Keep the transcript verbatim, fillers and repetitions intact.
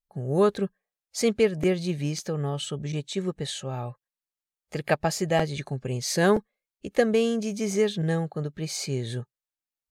com o outro, sem perder de vista o nosso objetivo pessoal. Ter capacidade de compreensão e também de dizer não quando preciso.